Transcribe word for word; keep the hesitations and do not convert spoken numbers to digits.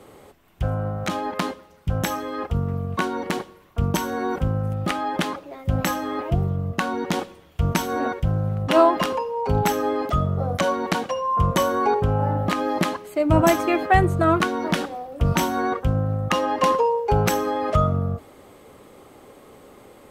Say bye-bye to your friends now.